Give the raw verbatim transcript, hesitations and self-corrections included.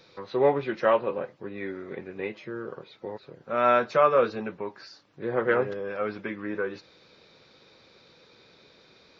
So what was your childhood like? Were you into nature or sports? Or? Uh, childhood I was into books. Yeah, really? Uh, I was a big reader. I just